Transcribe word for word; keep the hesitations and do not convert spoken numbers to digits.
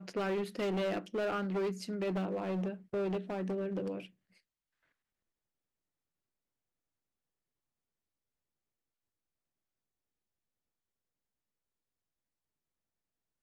yaptılar. yüz T L yaptılar. Android için bedavaydı. Böyle faydaları da var.